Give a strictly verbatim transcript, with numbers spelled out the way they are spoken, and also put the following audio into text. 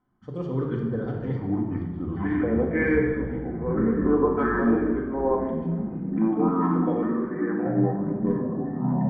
Nosotros seguro que es interesante. Seguro que es interesante. La verdad que estuve contacto con